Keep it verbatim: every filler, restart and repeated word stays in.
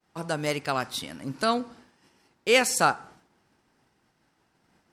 da América Latina. Então, essa